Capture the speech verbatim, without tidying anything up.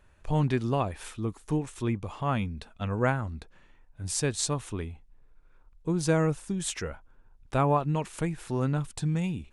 pondered life, looked thoughtfully behind and around, and said softly, "O Zarathustra, thou art not faithful enough to me.